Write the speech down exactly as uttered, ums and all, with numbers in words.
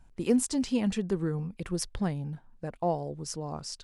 The instant he entered the room, it was plain that all was lost.